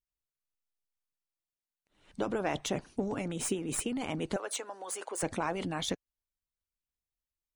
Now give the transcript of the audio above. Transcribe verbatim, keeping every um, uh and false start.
Dobro veče. U emisiji Visine emitovat ćemo muziku za klavir našeg